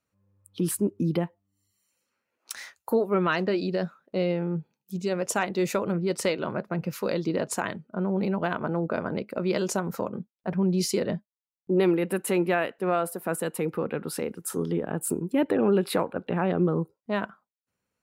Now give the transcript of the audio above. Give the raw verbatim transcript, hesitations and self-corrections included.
Hilsen Ida. God reminder, Ida. Øhm, de der med tegn, det er jo sjovt, når vi lige har talt om, at man kan få alle de der tegn, og nogen ignorerer man, nogen gør man ikke, og vi alle sammen får den, at hun lige siger det. Nemlig, det tænkte jeg, det var også det første, jeg tænkte på, da du sagde det tidligere, at sådan, ja, det er jo lidt sjovt, at det har jeg med. Ja.